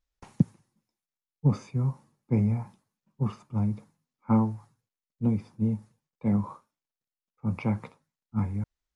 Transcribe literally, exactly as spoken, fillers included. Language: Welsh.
Wthio, beie, wrthblaid, haw, noethni, dewch, project, aur.